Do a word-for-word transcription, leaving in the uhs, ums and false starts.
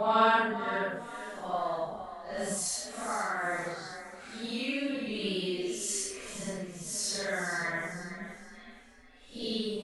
Wonderful as far as beauty is concerned. He